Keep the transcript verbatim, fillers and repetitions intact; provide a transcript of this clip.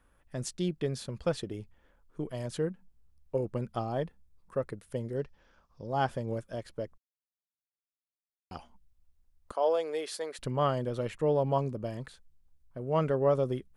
and steeped in simplicity, who answered, open-eyed, crooked-fingered, laughing with expectation. Calling these things to mind as I stroll among the banks, I wonder whether the